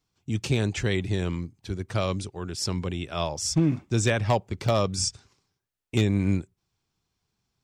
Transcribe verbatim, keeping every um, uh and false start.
you can trade him to the Cubs or to somebody else. Hmm. Does that help the Cubs in